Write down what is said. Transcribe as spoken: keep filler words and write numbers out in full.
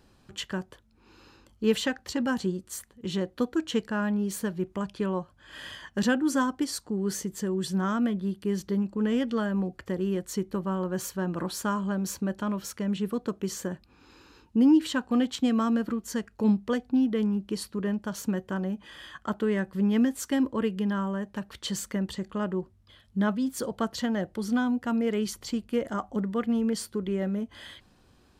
počkat. Je však třeba říct, že toto čekání se vyplatilo. Řadu zápisků sice už známe díky Zdeňku Nejedlému, který je citoval ve svém rozsáhlém smetanovském životopise. Nyní však konečně máme v ruce kompletní deníky studenta Smetany, a to jak v německém originále, tak v českém překladu. Navíc opatřené poznámkami, rejstříky a odbornými studiemi,